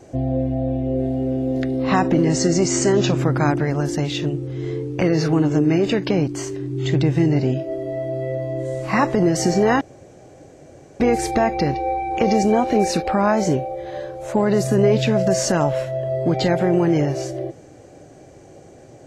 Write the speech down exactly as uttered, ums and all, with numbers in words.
Happiness is essential for God realization. It is one of the major gates to divinity. Happiness is not to be expected. It is nothing surprising, for it is the nature of the self, which everyone is.